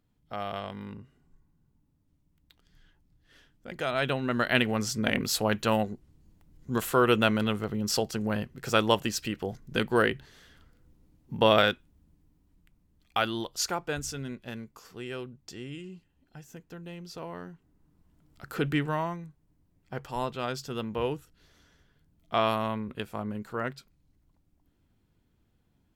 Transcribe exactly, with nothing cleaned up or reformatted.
Um, thank God I don't remember anyone's name, so I don't refer to them in a very insulting way, because I love these people. They're great. But I lo- Scott Benson and, and Cleo D, I think their names are. I could be wrong. I apologize to them both um, if I'm incorrect.